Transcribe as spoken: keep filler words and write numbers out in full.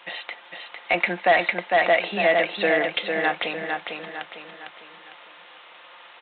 and confessed, and confessed that he had observed nothing, nothing, nothing, nothing.